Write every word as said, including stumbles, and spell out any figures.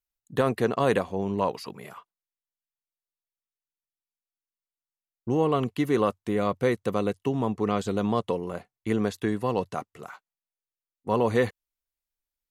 Duncan Idahoon lausumia. Luolan kivilattiaa peittävälle tummanpunaiselle matolle ilmestyi valotäplä. Valo hehkui